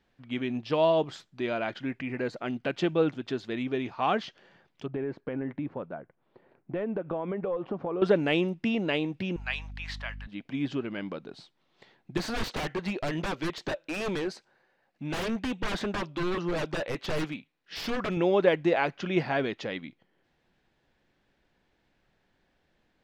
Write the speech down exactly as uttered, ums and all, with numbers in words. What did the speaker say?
given jobs, they are actually treated as untouchables, which is very, very harsh. So there is penalty for that. Then the government also follows a ninety ninety ninety strategy. Please do remember this. This is a strategy under which the aim is ninety percent of those who have the H I V should know that they actually have H I V.